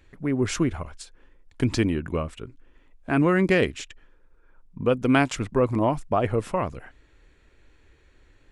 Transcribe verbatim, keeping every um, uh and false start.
We were sweethearts," continued Grafton, "and were engaged. But the match was broken off by her father."